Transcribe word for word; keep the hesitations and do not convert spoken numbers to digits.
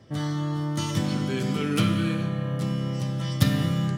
Je vais me lever